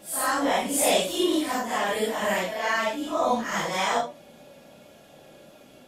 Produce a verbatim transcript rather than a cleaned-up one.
สร้างแหวนพิเศษที่มีคำจารึกอะไรก็ได้ที่พระองค์อ่านแล้ว